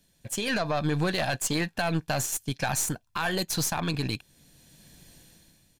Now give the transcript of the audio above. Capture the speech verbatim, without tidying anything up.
erzählt, aber mir wurde erzählt dann, dass die Klassen alle zusammengelegt